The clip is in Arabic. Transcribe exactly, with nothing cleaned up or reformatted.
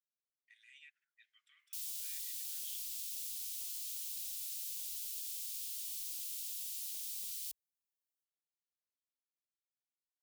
اللي هي البطاطس اللي فيها الشطة.